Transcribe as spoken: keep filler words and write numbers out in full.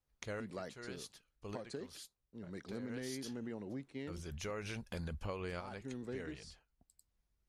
He'd like to partake, you know, make lemonade maybe on a weekend of the Georgian and Napoleonic period.